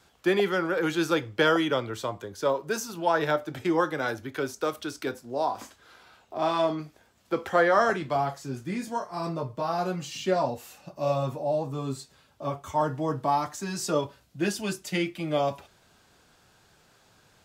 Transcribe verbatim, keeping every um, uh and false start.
Didn't even, it was just like buried under something. So this is why you have to be organized, because stuff just gets lost. Um, the priority boxes, these were on the bottom shelf of all of those uh, cardboard boxes. So this was taking up